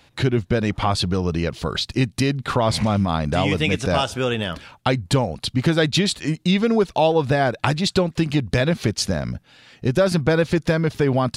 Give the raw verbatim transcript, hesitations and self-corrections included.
could have been a possibility at first. It did cross my mind. Do you I'll think it's a that. possibility now? I don't, because I just, even with all of that, I just don't think it benefits them. It doesn't benefit them if they want